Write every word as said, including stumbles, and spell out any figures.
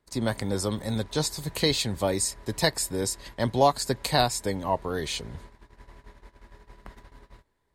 safety mechanism in the justification vice detects this and blocks the casting operation.